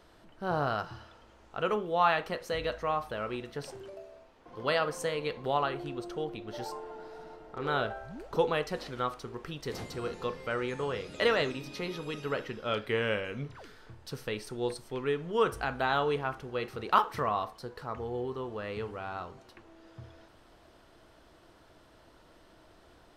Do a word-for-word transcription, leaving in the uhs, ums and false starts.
I don't know why I kept saying at draft there. I mean, it just... The way I was saying it while I, he was talking was just... I don't know. Caught my attention enough to repeat it until it got very annoying. Anyway, we need to change the wind direction again to face towards the Fullerene Woods. And now we have to wait for the updraft to come all the way around.